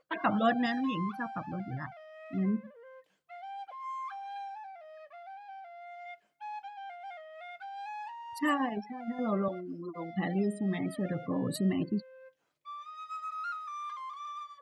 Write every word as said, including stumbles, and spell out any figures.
ถ้าขับรถนะน้องหญิงที่ชอบขับรถอยู่ละอืมใช่ใช่ถ้าเราลงลงปารีสใช่ไหมเชอร์โดโกใช่ไหมที่